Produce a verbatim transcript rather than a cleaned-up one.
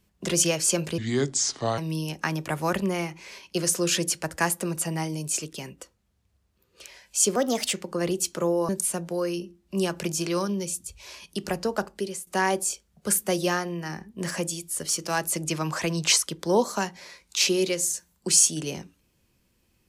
Друзья, всем привет, с вами Аня Проворная, и вы слушаете подкаст «Эмоциональный интеллигент». Сегодня я хочу поговорить про над собой неопределенность и про то, как перестать постоянно находиться в ситуации, где вам хронически плохо, через усилия.